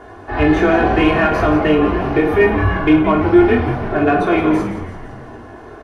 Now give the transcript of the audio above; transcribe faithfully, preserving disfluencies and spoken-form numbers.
ensure they have something different being contributed, and that's why you